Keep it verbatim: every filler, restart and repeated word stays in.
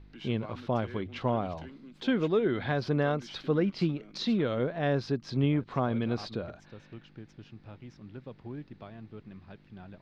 in a five-week trial. Tuvalu has announced Feleti Tio as its new Prime Minister.